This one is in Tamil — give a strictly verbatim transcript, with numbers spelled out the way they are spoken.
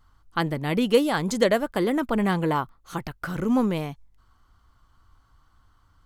அந்த நடிகை அஞ்சு தடவ கல்யாணம் பண்ணுனாங்களா, அட கருமமே.